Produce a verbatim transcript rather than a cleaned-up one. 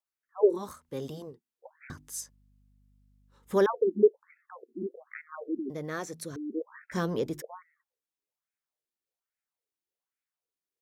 Hau roch Berlin, o Herz. Vor lauter Glück in der Nase zu haben, kamen ihr die Tränen.